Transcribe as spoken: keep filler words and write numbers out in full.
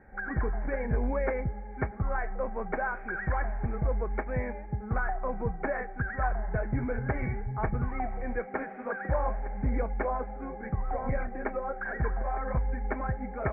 We could fade away, just light over darkness, righteousness over sin, light over death, just light that you may live. I believe in the place of the Paul, the apostle, be strong in the Lord and the power of His might. You gotta